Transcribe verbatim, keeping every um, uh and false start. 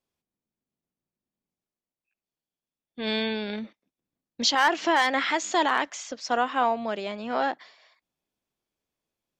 إمم. مش عارفة، أنا حاسة العكس بصراحة يا عمر، يعني هو